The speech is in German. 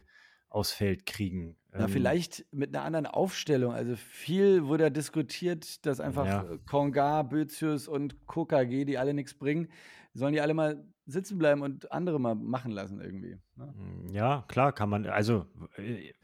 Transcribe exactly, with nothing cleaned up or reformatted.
aufs Feld kriegen. Na, ähm, vielleicht mit einer anderen Aufstellung. Also viel wurde diskutiert, dass einfach ja. Konga, Bözius und K K G, die alle nichts bringen, sollen die alle mal sitzen bleiben und andere mal machen lassen irgendwie. Ne? Ja, klar, kann man, also